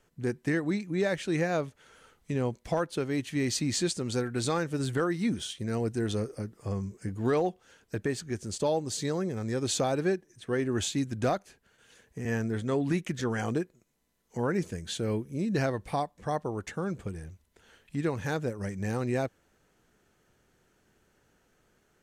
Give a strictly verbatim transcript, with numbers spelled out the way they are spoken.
That there, we, we actually have, you know, parts of H V A C systems that are designed for this very use. You know, there's a, a, um, a grill that basically gets installed in the ceiling, and on the other side of it, it's ready to receive the duct, and there's no leakage around it or anything. So you need to have a pop, proper return put in. You don't have that right now, and you have